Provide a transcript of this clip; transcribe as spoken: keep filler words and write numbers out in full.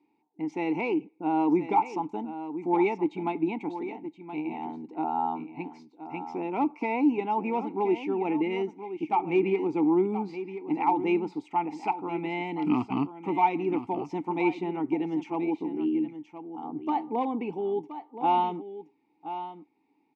and said, hey, uh, we've got hey, something uh, we've for got you something that you might be interested in. That you might and be um, and, Hank, uh, Hank said, okay, you know, he wasn't really okay, sure what know, it is. Really he sure thought maybe it was a ruse, and Al Davis was trying to sucker him in and uh-huh. provide either uh-huh. false information or get him in trouble with the league. Um, but lo and behold, um, um,